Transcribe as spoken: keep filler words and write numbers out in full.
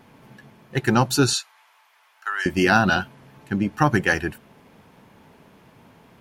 Echinopsis peruviana can be propagated.